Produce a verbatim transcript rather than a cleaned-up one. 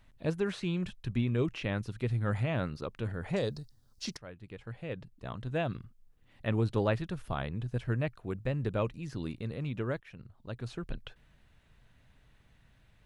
As there seemed to be no chance of getting her hands up to her head, she tried to get her head down to them, and was delighted to find that her neck would bend about easily in any direction, like a serpent.